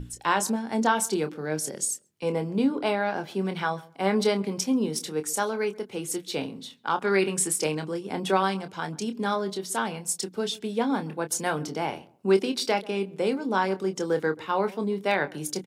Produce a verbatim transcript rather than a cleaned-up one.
asthma, and osteoporosis. In a new era of human health, Amgen continues to accelerate the pace of change, operating sustainably and drawing upon deep knowledge of science to push beyond what's known today. With each decade, they reliably deliver powerful new therapies to